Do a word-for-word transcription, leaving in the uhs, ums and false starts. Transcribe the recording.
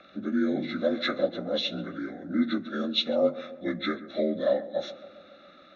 videos. You gotta check out the wrestling video. New Japan Star legit pulled out a